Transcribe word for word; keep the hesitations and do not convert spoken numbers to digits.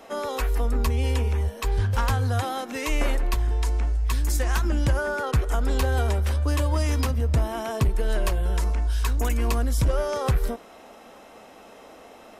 For me, I love it. Say I'm in love, I'm in love with the way you move your body, girl. When you want it slow.